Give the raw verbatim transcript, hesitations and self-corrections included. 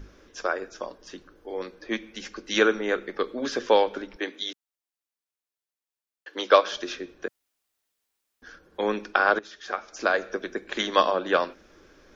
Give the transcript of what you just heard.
zweitausendzweiundzwanzig. Und heute diskutieren wir über Herausforderungen beim Einsatz. Mein Gast ist heute. Und er ist Geschäftsleiter bei der Klimaallianz.